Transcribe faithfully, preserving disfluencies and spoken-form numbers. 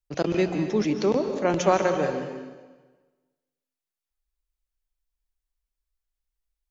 El també compositor François Rabel.